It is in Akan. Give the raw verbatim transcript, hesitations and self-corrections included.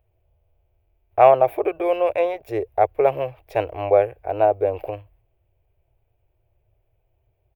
Awonafo dodow no enyi gye apla ho kyɛn mbar anaa banku.